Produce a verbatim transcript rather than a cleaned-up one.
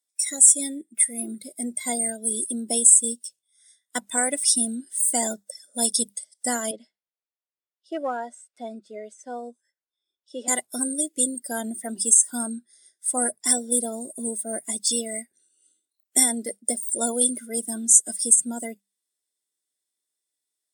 Cassian dreamed entirely in basic. A part of him felt like it died. He was ten years old. He had only been gone from his home for a little over a year, and the flowing rhythms of his mother